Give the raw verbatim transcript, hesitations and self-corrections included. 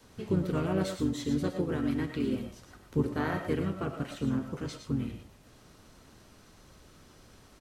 i controla les funcions de cobrament a clients, portada a terme pel personal corresponent.